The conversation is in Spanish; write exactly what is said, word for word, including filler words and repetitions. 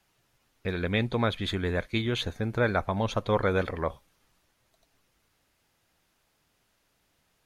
El elemento más visible de Arquillos se centra en la famosa Torre del Reloj.